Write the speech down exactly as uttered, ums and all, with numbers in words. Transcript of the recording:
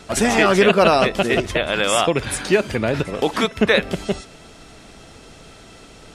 せんえんあげるからってあれはそれ付き合ってないだろ送って